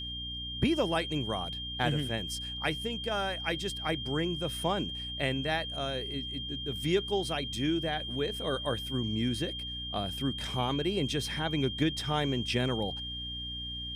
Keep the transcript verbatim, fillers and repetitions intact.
be the lightning rod at mm-hmm. events. I think uh, I just I bring the fun, and that uh, it, it, the vehicles I do that with are, are through music, uh, through comedy, and just having a good time in general.